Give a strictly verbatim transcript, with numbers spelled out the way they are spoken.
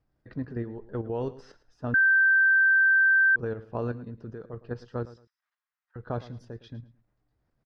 Technically, a waltz sounds like a player falling into the orchestra's percussion section.